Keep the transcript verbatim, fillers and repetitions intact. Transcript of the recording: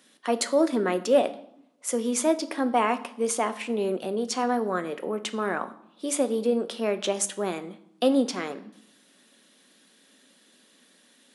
I told him I did. So he said to come back this afternoon anytime I wanted, or tomorrow. He said he didn't care just when. Anytime.